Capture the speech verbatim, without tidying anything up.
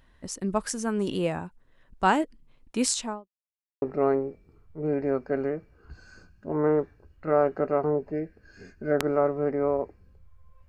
and boxes on the ear, but this child drawing video के लिए तो मैं ट्राई कर रहा हूँ कि रेगुलर वीडियो